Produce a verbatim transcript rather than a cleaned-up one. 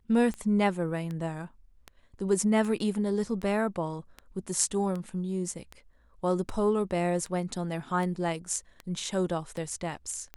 Mirth never reigned there. There was never even a little bear ball with the storm for music, while the polar bears went on their hind legs and showed off their steps.